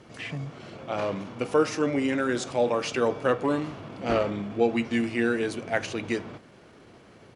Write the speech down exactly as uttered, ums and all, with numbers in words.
Um, the first room we enter is called our sterile prep room. Um, what we do here is actually get